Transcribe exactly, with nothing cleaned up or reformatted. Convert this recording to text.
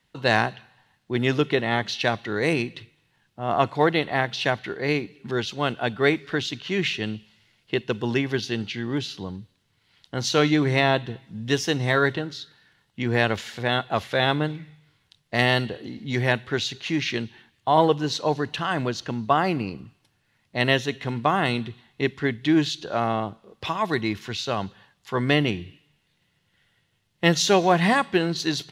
that when you look at Acts chapter eight, uh, according to Acts chapter eight, verse one, a great persecution hit the believers in Jerusalem. And so you had disinheritance, you had a, fa- a famine, and you had persecution. All of this over time was combining. And as it combined, it produced uh, poverty for some, for many. And so what happens is